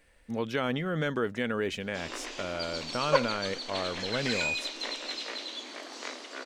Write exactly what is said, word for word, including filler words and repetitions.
Well, John, you're a member of Generation X. Uh, Don and I are millennials.